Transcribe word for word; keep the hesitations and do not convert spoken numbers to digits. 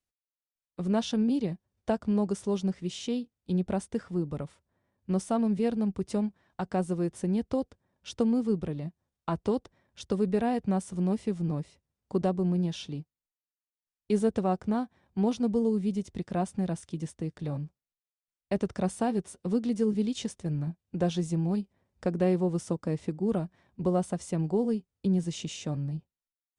В нашем мире так много сложных вещей и непростых выборов, но самым верным путем оказывается не тот, что мы выбрали, а тот, что выбирает нас вновь и вновь, куда бы мы ни шли. Из этого окна можно было увидеть прекрасный раскидистый клен. Этот красавец выглядел величественно, даже зимой, когда его высокая фигура была совсем голой и незащищенной.